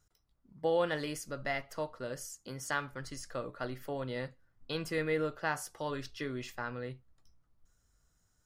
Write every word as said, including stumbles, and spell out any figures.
Born Elizabeth Toklas in San Francisco, California, into a middle-class Polish Jewish family.